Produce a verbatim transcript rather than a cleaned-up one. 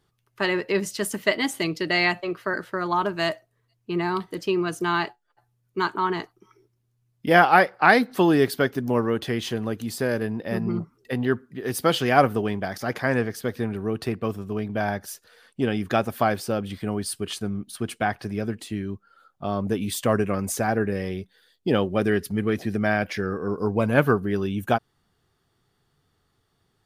but it, it was just a fitness thing today. I think for, for a lot of it, you know, the team was not, not on it. Yeah. I, I fully expected more rotation, like you said, and, and, mm-hmm. and you're especially out of the wing backs. I kind of expected him to rotate both of the wing backs. You know, you've got the five subs. You can always switch them, switch back to the other two um, that you started on Saturday, you know, whether it's midway through the match or, or, or whenever really. You've got